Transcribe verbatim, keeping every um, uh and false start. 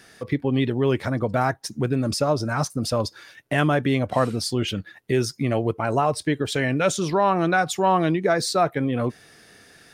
But people need to really kind of go back to within themselves and ask themselves, am I being a part of the solution? Is, you know, with my loudspeaker saying this is wrong and that's wrong and you guys suck, and, you know,